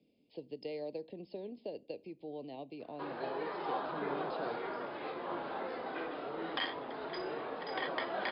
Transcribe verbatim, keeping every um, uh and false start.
of the day. Are there concerns that, that people will now be on the roads